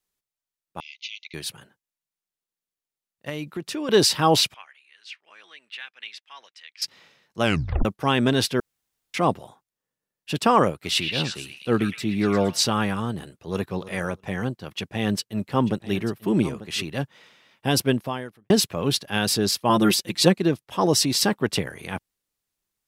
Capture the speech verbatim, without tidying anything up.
by Gene Guzman. A gratuitous house party is roiling Japanese politics, led the Prime Minister in trouble. Shotaro Kishida, the thirty-two-year-old scion and political heir apparent of Japan's incumbent leader Fumio Kishida, has been fired from his post as his father's executive policy secretary after